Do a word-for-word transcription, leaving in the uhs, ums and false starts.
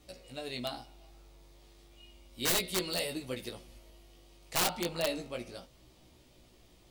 என்ன தெரியுமா? இலக்கியம்லாம் எதுக்கு படிக்கிறோம்? காப்பியம்லாம் எதுக்கு படிக்கிறோம்?